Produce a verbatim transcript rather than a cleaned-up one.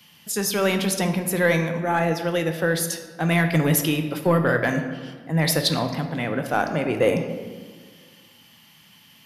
It's just really interesting considering rye is really the first American whiskey before bourbon, and they're such an old company. I would have thought maybe they